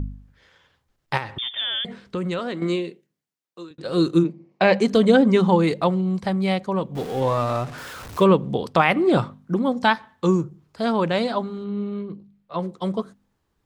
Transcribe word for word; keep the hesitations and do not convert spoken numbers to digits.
À, tôi nhớ hình như ừ, ừ, ừ. À, ý tôi nhớ hình như hồi ông tham gia câu lạc bộ ờ, câu lạc bộ toán nhờ, đúng không ta? Ừ, thế hồi đấy ông ông ông có